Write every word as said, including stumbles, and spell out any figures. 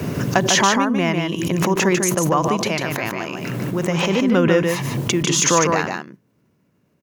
A charming Manny infiltrates the wealthy Tanner family with a hidden motive to destroy them.